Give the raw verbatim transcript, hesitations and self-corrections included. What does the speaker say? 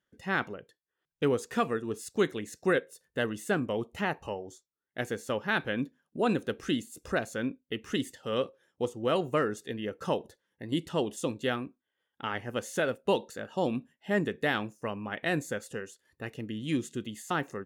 tablet. It was covered with squiggly scripts that resembled tadpoles. As it so happened, one of the priests present, a priest He, was well versed in the occult, and he told Song Jiang, "I have a set of books at home handed down from my ancestors that can be used to decipher